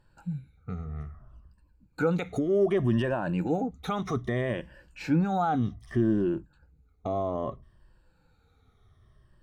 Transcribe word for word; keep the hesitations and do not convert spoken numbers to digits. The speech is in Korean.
음. 그런데 그게 문제가 아니고 트럼프 때 중요한 그 어.